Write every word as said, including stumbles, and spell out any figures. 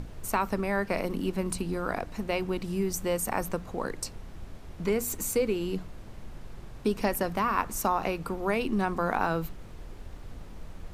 South America and even to Europe. They would use this as the port. This city, because of that, saw a great number of